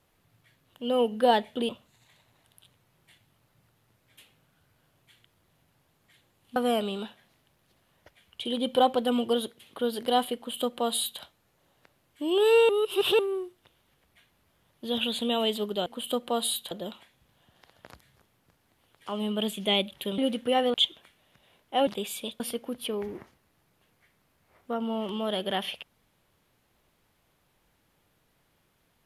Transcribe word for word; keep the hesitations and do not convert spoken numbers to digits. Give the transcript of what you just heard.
No, God, please. Bavem ima. Či ljudi propadamo kroz, kroz grafiku sto posto. Zašto sam ja ovaj zvuk dao? sto posto, da. Ali mi brzi da editujem. Ljudi pojavili. Evo da se. Da se kuća u... Vamo more grafike.